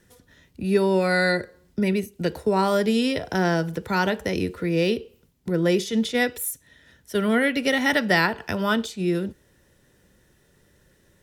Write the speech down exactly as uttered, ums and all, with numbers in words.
your maybe the quality of the product that you create, relationships. So in order to get ahead of that, I want you